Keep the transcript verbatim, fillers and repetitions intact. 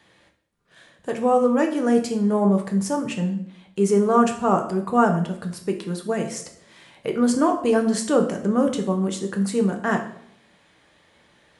That while the regulating norm of consumption is in large part the requirement of conspicuous waste, it must not be understood that the motive on which the consumer acts